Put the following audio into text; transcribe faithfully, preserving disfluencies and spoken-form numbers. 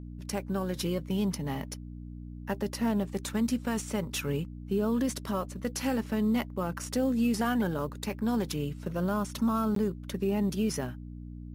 technology of the Internet. At the turn of the twenty-first century, the oldest parts of the telephone network still use analog technology for the last mile loop to the end user.